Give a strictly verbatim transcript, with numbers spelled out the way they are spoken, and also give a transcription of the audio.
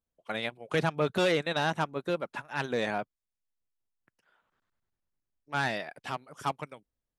อะไรเงี้ยผมเคยทำเบอร์เกอร์เองเนี่ยนะทำเบอร์เกอร์แบบทั้งอันเลยครับไม่ทำทำขนม